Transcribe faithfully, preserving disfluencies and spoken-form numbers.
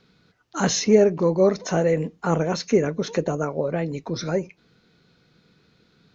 Asier Gogortzaren argazki erakusketa dago orain ikusgai.